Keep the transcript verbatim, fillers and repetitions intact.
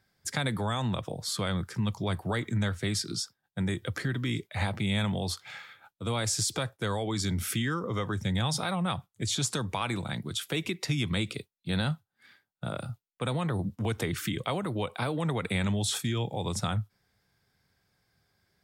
it's kind of ground level. So I can look like right in their faces. And they appear to be happy animals. Although I suspect they're always in fear of everything else. I don't know. It's just their body language. Fake it till you make it, you know? Uh, but I wonder what they feel. I wonder what I wonder what animals feel all the time.